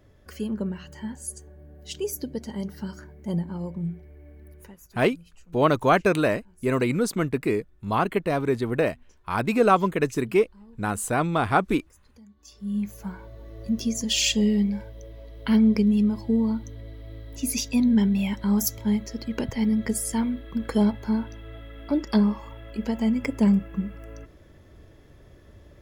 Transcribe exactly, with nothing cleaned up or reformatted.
bequem gemacht hast, schließt du bitte einfach deine Augen. High, போன குவார்ட்டர்ல என்னோட இன்வெஸ்ட்மெண்ட்டுக்கு market ஆவரேஜை விட அதிக லாபம் கிடைச்சிருக்கே. நான் செம்ம happy. Tiefer in diese schöne, angenehme Ruhe, die sich immer mehr ausbreitet über deinen gesamten Körper und auch über deine Gedanken.